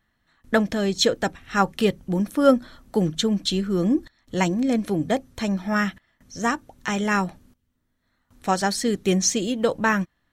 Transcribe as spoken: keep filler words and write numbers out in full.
đồng thời triệu tập hào kiệt bốn phương cùng chung chí hướng lánh lên vùng đất Thanh Hoa, giáp Ai Lao. Phó giáo sư tiến sĩ Đỗ Bang,